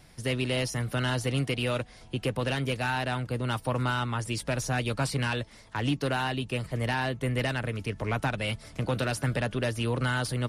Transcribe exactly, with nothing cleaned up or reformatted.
débiles en zonas del interior y que podrán llegar, aunque de una forma más dispersa y ocasional, al litoral y que en general tenderán a remitir por la tarde. En cuanto a las temperaturas diurnas, hoy no